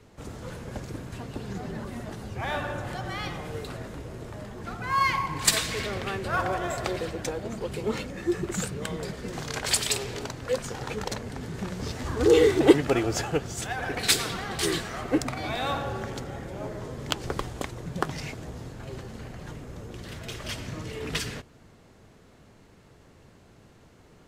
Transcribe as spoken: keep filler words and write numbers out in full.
The judge is looking like this. It's everybody was